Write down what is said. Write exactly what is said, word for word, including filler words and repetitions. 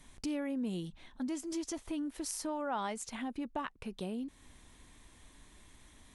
Dearie me, and isn't it a thing for sore eyes to have you back again?